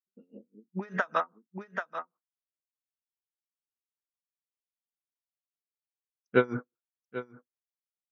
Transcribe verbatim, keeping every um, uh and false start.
nguyên tập không? Nguyên tập không? Ừ, ừ.